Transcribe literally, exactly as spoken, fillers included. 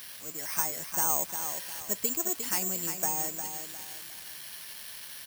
with your higher self. But think of a time when you've been